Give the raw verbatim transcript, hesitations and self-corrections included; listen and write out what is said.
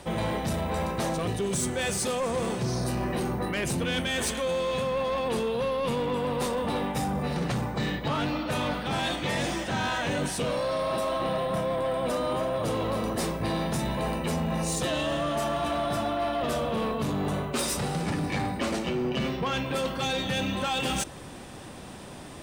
Son tus besos, me estremezco. Cuando calienta el sol, sol. Cuando calienta el sol.